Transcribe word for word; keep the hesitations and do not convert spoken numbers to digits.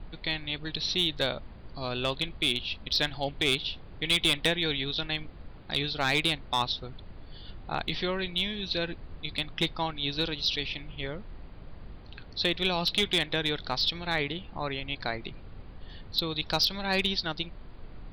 you can able to see the uh, login page. It's an home page. You need to enter your username, uh, user I D and password. Uh, if you're a new user, you can click on user registration here. So it will ask you to enter your customer I D or unique I D. So the customer I D is nothing